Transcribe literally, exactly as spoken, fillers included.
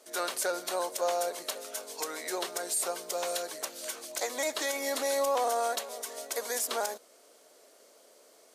Don't tell nobody, hurry up my somebody. Anything you may want, if it's mine.